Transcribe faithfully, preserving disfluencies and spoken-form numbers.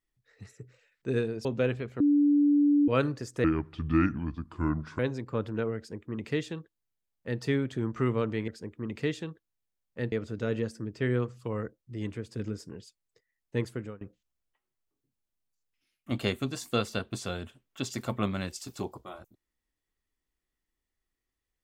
The will benefit from one, to stay up to date with the current trends in quantum networks and communication, and two, to improve on being and communication and be able to digest the material for the interested listeners. Thanks for joining. Okay, for this first episode, just a couple of minutes to talk about